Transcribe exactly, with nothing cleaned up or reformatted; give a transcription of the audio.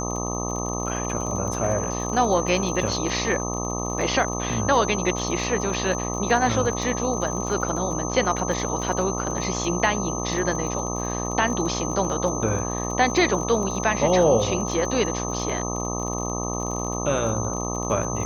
哎，这好难猜啊！那我给你一个提示，没事儿。嗯、那我给你个提示，就是你刚才说的蜘蛛、蚊子，可能我们见到它的时候，它都可能是形单影只的那种单独行动的动物。对。但这种动物一般是成群结队的出现。哦、嗯，坏，你